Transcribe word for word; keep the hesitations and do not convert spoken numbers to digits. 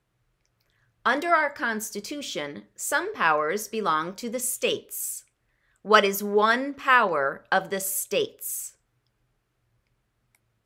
Under our Constitution, some powers belong to the states. What is one power of the states?